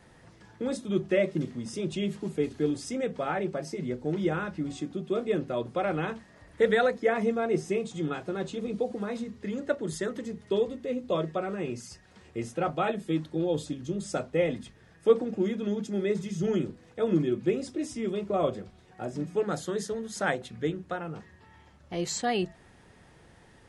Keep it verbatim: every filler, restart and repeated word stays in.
Um estudo técnico e científico feito pelo CIMEPAR, em parceria com o I A P e o Instituto Ambiental do Paraná, revela que há remanescente de mata nativa em pouco mais de trinta por cento de todo o território paranaense. Esse trabalho, feito com o auxílio de um satélite, foi concluído no último mês de junho. É um número bem expressivo, hein, Cláudia? As informações são do site Bem Paraná. É isso aí.